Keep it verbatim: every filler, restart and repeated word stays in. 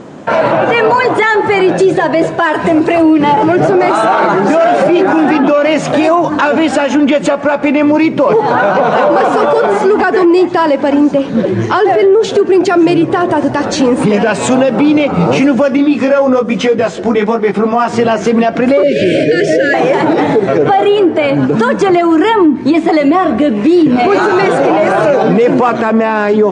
De mulți ani fericiți să aveți parte împreună. Mulțumesc. De-or fi cum vi doresc eu, aveți să ajungeți aproape nemuritori. Mă socot sluga domnei tale, părinte. Altfel nu știu prin ce am meritat atâta cinste. Dar sună bine și nu văd nimic rău în obiceiul de a spune vorbe frumoase la asemenea prilejuri. Așa e. Părinte, tot ce le urăm e să le meargă bine. Mulțumesc, Ines. Nepoata mea e o